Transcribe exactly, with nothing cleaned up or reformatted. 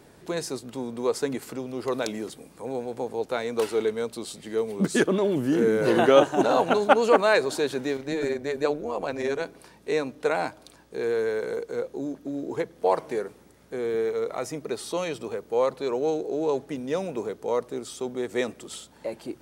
Consequências do, do sangue frio no jornalismo. Então, vamos voltar ainda aos elementos, digamos... Eu não vi. É, não, nos, nos jornais, ou seja, de, de, de, de alguma maneira entrar é, o, o repórter, é, as impressões do repórter ou, ou a opinião do repórter sobre eventos. É que